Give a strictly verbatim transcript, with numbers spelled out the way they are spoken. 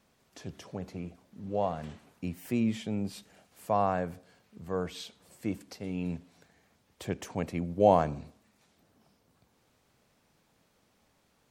to twenty-one. Ephesians five, verse fifteen to twenty-one.